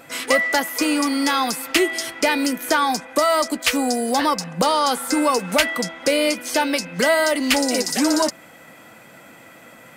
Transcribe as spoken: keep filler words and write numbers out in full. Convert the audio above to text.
If I see you now speak, that means I don't fuck with you. I'm a boss, you a worker, bitch. I make bloody moves. If you a